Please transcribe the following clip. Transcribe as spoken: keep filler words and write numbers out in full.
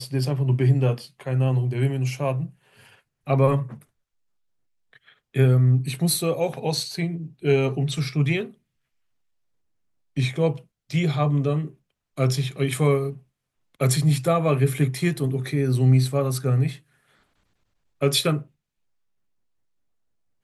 der ist einfach nur behindert, keine Ahnung, der will mir nur schaden. Aber ähm, ich musste auch ausziehen, äh, um zu studieren. Ich glaube, die haben dann, als ich, ich war, als ich nicht da war, reflektiert und okay, so mies war das gar nicht. Als ich dann,